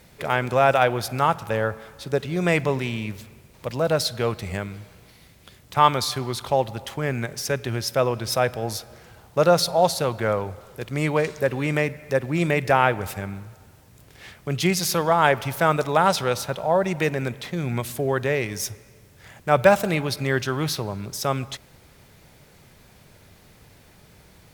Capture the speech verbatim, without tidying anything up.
I am glad I was not there, so that you may believe, but let us go to him." Thomas, who was called the twin, said to his fellow disciples, "Let us also go, that, me, that, we may, that we may die with him." When Jesus arrived, he found that Lazarus had already been in the tomb four days. Now Bethany was near Jerusalem, some two